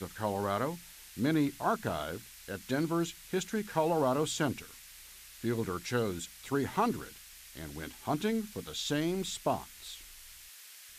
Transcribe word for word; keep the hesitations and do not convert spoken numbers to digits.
of Colorado, many archived at Denver's History Colorado Center. Fielder chose three hundred and went hunting for the same spots.